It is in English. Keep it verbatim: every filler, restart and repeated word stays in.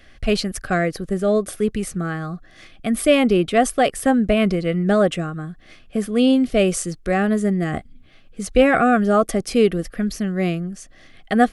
patience cards with his old sleepy smile, and Sandy dressed like some bandit in melodrama, his lean face as brown as a nut, his bare arms all tattooed with crimson rings, and the